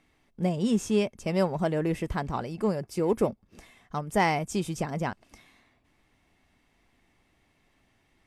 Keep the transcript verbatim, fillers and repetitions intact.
哪一些？前面我们和刘律师探讨了一共有九种。好，我们再继续讲一讲。